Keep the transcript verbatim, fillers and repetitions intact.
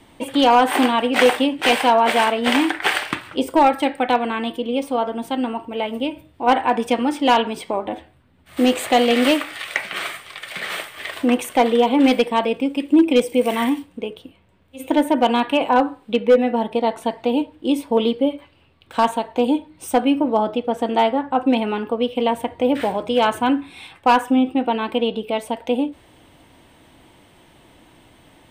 इसकी आवाज़ सुना रही है, देखिए कैसे आवाज़ आ रही है। इसको और चटपटा बनाने के लिए स्वाद अनुसार नमक मिलाएंगे और आधी चम्मच लाल मिर्च पाउडर मिक्स कर लेंगे। मिक्स कर लिया है, मैं दिखा देती हूँ कितनी क्रिस्पी बना है। देखिए इस तरह से बना के अब डिब्बे में भर के रख सकते हैं, इस होली पे खा सकते हैं, सभी को बहुत ही पसंद आएगा। अब मेहमान को भी खिला सकते हैं, बहुत ही आसान, पाँच मिनट में बना के रेडी कर सकते हैं।